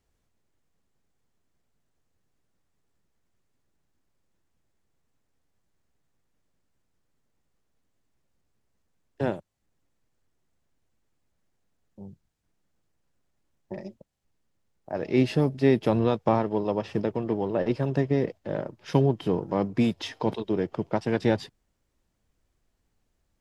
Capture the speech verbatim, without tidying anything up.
হ্যাঁ। হুম, হ্যাঁ। আর এইসব যে চন্দ্রনাথ পাহাড় বললা বা সীতাকুণ্ড বললা, এখান থেকে আহ, সমুদ্র বা বিচ কত দূরে, খুব কাছাকাছি আছে?